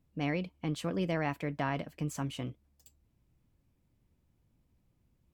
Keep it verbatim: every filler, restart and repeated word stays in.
married, and shortly thereafter died of consumption.